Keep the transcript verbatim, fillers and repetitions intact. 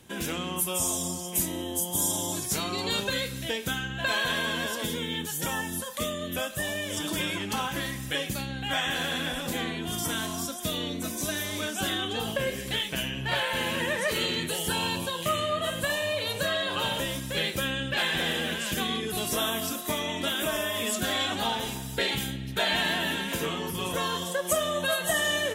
Trombone, trombone, big band, the sweetheart, big band, the saxophones and players and the big band, the saxophone and players and the big band, the saxophone and players and the big band, trombone.